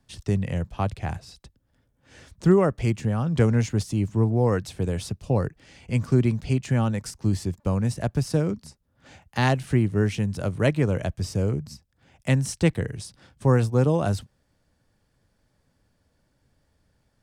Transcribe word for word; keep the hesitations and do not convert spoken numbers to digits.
thin air podcast. Through our Patreon, donors receive rewards for their support, including Patreon-exclusive bonus episodes, ad-free versions of regular episodes, and stickers for as little as